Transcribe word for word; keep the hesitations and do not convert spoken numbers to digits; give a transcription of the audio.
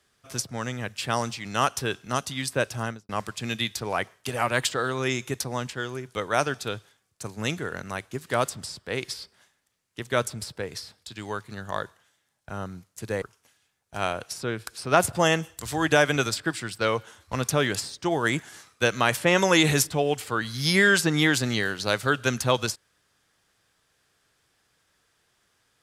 this morning, I'd challenge you not to not to use that time as an opportunity to like get out extra early, get to lunch early, but rather to to linger and like give God some space. Give God some space to do work in your heart um, today. Uh, so, so that's the plan. Before we dive into the scriptures, though, I want to tell you a story that my family has told for years and years and years. I've heard them tell this